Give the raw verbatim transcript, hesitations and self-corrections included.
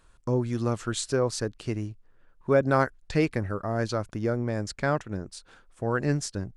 "Oh, you love her still," said Kitty, who had not taken her eyes off the young man's countenance for an instant.